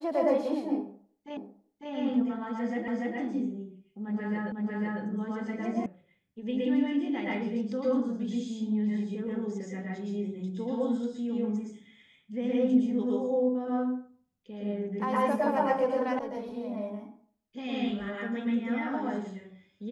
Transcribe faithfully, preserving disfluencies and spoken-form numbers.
da Disney? Tem, tem uma loja da Disney. Uma loja, uma loja, loja da Disney. E vende uma infinidade, vende todos os bichinhos de pelúcia da Disney, de todos os filmes. Vende roupa. Que é... Ah, isso que eu falava daquele horário da Disney, né? Tem, lá também tem a loja. E